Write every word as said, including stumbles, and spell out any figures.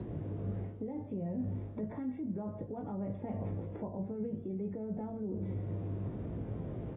Last year, the country blocked one of our websites for offering illegal downloads.